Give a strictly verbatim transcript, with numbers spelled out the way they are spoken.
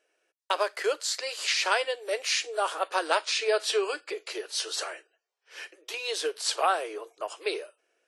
Aber kürzlich scheinen Menschen nach Appalachia zurückgekehrt zu sein. Diese zwei und noch mehr